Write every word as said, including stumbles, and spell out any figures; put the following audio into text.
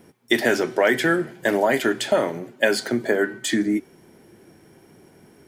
It has a brighter and lighter tone as compared to the